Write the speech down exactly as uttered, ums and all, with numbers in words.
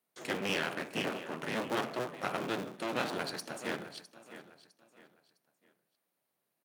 que unía Retiro con Río Cuarto, parando en todas las estaciones.